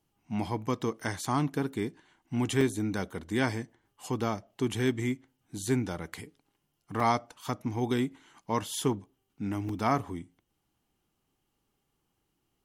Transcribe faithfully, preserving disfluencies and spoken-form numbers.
محبت و احسان کر کے مجھے زندہ کر دیا ہے، خدا تجھے بھی زندہ رکھے۔ رات ختم ہو گئی اور صبح نمودار ہوئی۔